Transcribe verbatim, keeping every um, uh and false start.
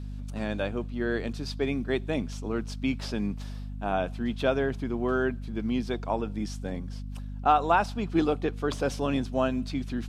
And I hope you're anticipating great things. The Lord speaks and uh, through each other, through the Word, through the music, all of these things. Uh, last week we looked at First Thessalonians one, two through